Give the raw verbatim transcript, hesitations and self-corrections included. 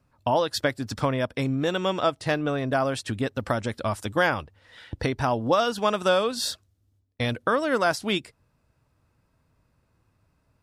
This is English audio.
all expected to pony up a minimum of ten million dollars to get the project off the ground. PayPal was one of those, and earlier last week,